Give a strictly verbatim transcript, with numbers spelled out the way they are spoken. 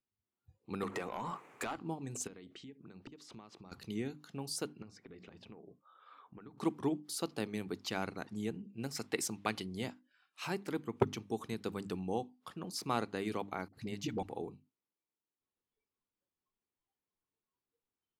มนุษย์ទាំងអស់កើតមកមានសេរីភាពនិងភាពស្មើស្មើគ្នាក្នុងសិទ្ធិនិងសេចក្តីថ្លៃថ្នូរមនុស្សគ្រប់រូបសុទ្ធតែមានវិចារណញ្ញាណនិងសតិសម្បជញ្ញៈហើយត្រូវប្រព្រឹត្តចំពោះគ្នាទៅវិញទៅមកក្នុងស្មារតីរាប់អានគ្នាជាបងប្អូន